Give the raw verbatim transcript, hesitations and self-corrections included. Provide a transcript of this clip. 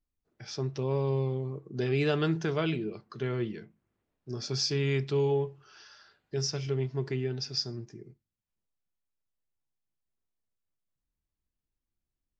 Son todos debidamente válidos, creo yo. No sé si tú piensas lo mismo que yo en ese sentido.